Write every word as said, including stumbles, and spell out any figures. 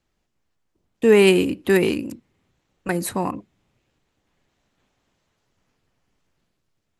对对，没错。